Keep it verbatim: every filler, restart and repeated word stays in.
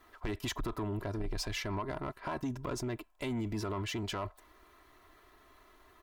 hogy egy kis kutatómunkát végezhessen magának. Hát itt bazd meg ennyi bizalom sincs a